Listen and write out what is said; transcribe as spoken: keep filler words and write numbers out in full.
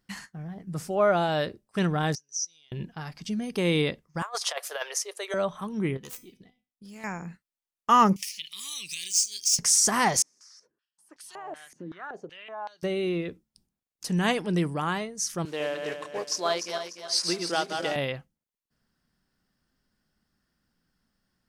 All right. Before uh, Quinn arrives in the scene, uh, could you make a rouse check for them to see if they grow hungrier this evening? Yeah. Onk. And onk, that is a success. Success. Uh, so yeah, so they, uh, they tonight when they rise from their, their corpse-like sleep throughout the day,